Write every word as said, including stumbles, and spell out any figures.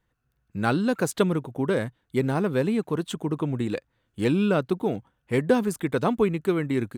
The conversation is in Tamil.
நல்ல கஸ்டமருக்கு கூட என்னால விலைய குறைச்சு கொடுக்க முடியல, எல்லாத்துக்கும் ஹெட் ஆஃபீஸ் கிட்ட தான் போய் நிக்க வேண்டியிருக்கு.